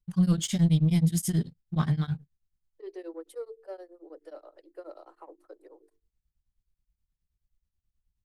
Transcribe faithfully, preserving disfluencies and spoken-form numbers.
朋友圈里面就是玩吗？对对，我就跟我的一个好朋友